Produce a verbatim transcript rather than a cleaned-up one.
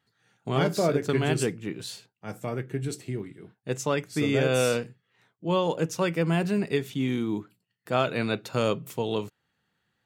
Well, I it's, thought it's it a magic just, juice. I thought it could just heal you. It's like the, so uh, well, it's like, imagine if you got in a tub full of